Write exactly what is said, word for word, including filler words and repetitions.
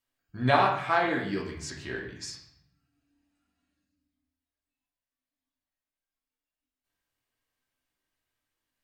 not higher yielding securities.